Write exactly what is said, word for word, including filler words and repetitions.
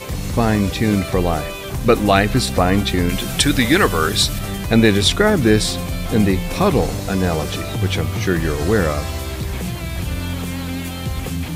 fine-tuned for life. But life is fine-tuned to the universe, and they describe this in the puddle analogy, which I'm sure you're aware of.